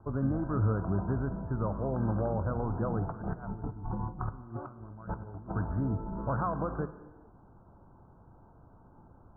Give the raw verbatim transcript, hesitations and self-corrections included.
For the neighborhood with visits to the hole-in-the-wall Hello Deli for G. Or how about the